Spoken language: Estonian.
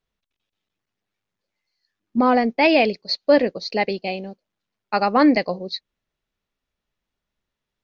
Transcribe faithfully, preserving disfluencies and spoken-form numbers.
Ma olen täielikust põrgust läbi käinud, aga vandekohus...